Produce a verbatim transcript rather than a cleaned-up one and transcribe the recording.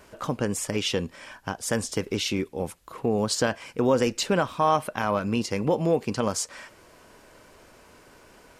compensation uh, sensitive issue, of course. Uh, it was a two and a half hour meeting. What more can you tell us?